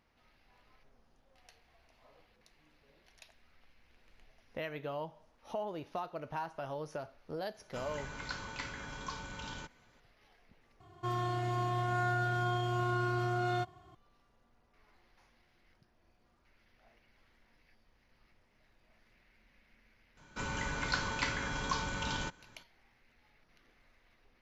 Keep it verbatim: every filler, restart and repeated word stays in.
There we go. Holy fuck, what a pass by Hossa. Let's go.